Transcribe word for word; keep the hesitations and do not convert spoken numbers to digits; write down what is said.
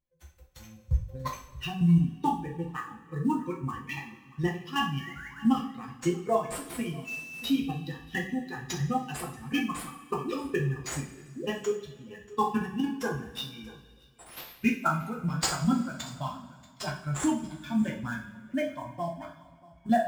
ทั้งนี้ต้องเป็นไปตามประมวลกฎหมายแพ่งและพาณิชย์มาตราเจ็ดร้อยสิบสี่ที่บัญญัติให้ผู้การจ่ายนอกอสังหาริมทรัพย์ต้องเข้าเป็นหนังสือและจดทะเบียนต่อพนักงานเจ้าหน้าที่ติดตามกฎหมายสามัญประจำวันจากกระทรวงยุติธรรมได้ใหม่ในตอนต่อไปและ